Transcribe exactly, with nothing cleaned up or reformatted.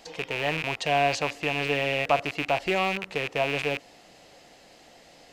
que te den muchas opciones de participación, que te hables de